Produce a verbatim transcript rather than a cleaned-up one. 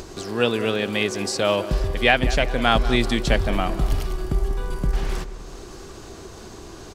It was really, really amazing. So if you haven't checked them out, please do check them out.